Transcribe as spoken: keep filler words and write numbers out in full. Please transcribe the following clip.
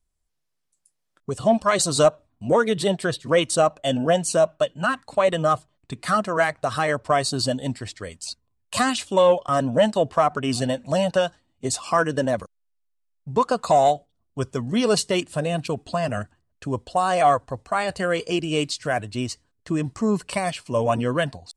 With home prices up, mortgage interest rates up, and rents up, but not quite enough to counteract the higher prices and interest rates. Cash flow on rental properties in Atlanta is harder than ever. Book a call with the Real Estate Financial Planner to apply our proprietary eighty-eight strategies to improve cash flow on your rentals.